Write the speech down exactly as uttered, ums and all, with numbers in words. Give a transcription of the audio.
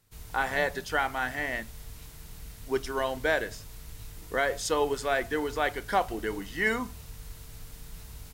I had to try my hand with Jerome Bettis, right? So it was like, there was like a couple. There was you,